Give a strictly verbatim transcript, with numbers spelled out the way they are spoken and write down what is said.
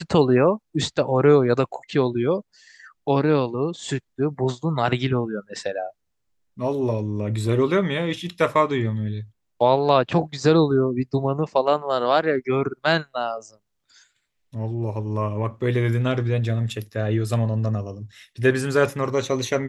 süt oluyor. Üstte Oreo ya da cookie oluyor. Oreo'lu, sütlü, buzlu nargile oluyor mesela. Allah Allah. Güzel oluyor mu ya? Hiç ilk defa duyuyorum öyle. Vallahi çok güzel oluyor. Bir dumanı falan var. Var ya görmen lazım. Allah Allah. Bak böyle dedin harbiden canım çekti. Ha. İyi o zaman ondan alalım. Bir de bizim zaten orada çalışan